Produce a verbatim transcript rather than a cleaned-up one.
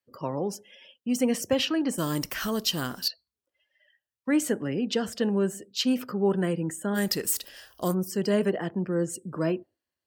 corals using a specially designed colour chart. Recently, Justin was Chief Coordinating Scientist on Sir David Attenborough's Great